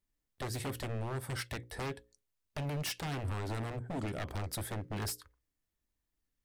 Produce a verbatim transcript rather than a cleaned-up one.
der sich auf dem Moor versteckt hält, in den Steinhäusern am Hügelabhang zu finden ist.